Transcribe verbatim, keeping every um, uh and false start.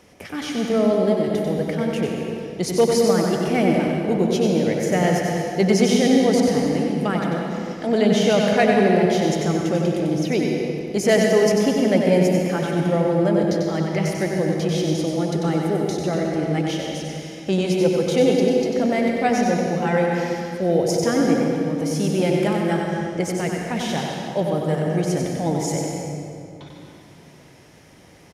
cash withdrawal limit for the country. The spokesman Ikenga Ugochinyere says the decision was timely, vital, and will ensure credible elections come twenty twenty-three. He says those kicking against the cash withdrawal limit are desperate politicians who want to buy votes during the elections. He used the opportunity to commend President Buhari for standing with the C B N governor despite pressure over the recent policy.